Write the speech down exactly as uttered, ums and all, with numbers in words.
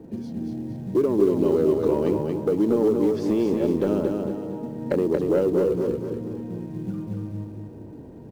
We don't really know where we're going, but we know what we've seen and done, and it was well worth it.